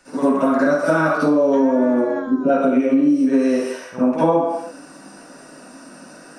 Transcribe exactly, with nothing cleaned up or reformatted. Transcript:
col pangrattato, buttato di olive, un po'